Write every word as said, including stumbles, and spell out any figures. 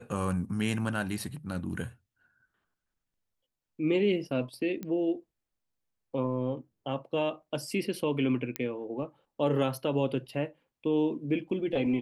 Main Manali से कितना दूर है? मेरे हिसाब से वो अ, आपका अस्सी से सौ किलोमीटर के होगा। और रास्ता बहुत अच्छा है, तो बिल्कुल भी टाइम नहीं